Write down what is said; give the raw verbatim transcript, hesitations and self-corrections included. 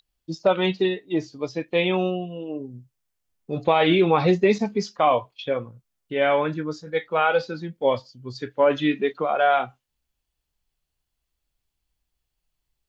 Justamente isso. Você tem um, um país, uma residência fiscal, que chama, que é onde você declara seus impostos. Você pode declarar.